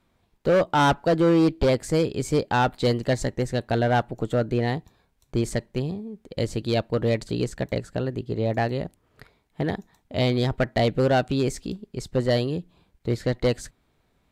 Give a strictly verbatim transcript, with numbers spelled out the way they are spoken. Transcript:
तो आपका जो ये टेक्स्ट है इसे आप चेंज कर सकते हैं। इसका कलर आपको कुछ और देना है दे सकते हैं, ऐसे कि आपको रेड चाहिए इसका टेक्स्ट कलर, देखिए रेड आ गया है ना। एंड यहाँ पर टाइपोग्राफी है इसकी, इस पर जाएंगे तो इसका टेक्स्ट